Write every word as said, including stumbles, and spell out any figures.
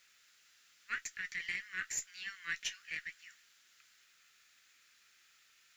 What are the landmarks near Maju Avenue?